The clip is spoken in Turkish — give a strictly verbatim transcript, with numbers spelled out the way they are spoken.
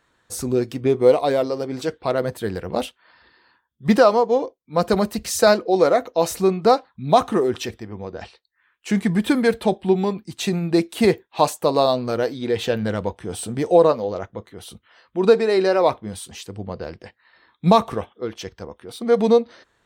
olasılığı gibi böyle ayarlanabilecek parametreleri var. Bir de ama bu matematiksel olarak aslında makro ölçekli bir model. Çünkü bütün bir toplumun içindeki hastalananlara, iyileşenlere bakıyorsun. Bir oran olarak bakıyorsun. Burada bireylere bakmıyorsun işte bu modelde. Makro ölçekte bakıyorsun ve bunun